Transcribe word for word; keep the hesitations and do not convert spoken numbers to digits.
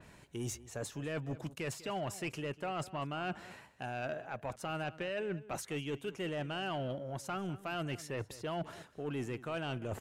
Et ça soulève beaucoup de questions. On sait que l'État, en ce moment, euh, apporte ça en appel parce qu'il y a tout l'élément. On, on semble faire une exception pour les écoles anglophones.